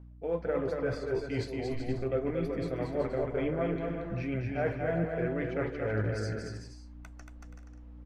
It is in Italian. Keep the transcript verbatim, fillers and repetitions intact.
Oltre allo stesso Eastwood, i protagonisti sono Morgan Freeman, Gene Hackman e Richard Harris.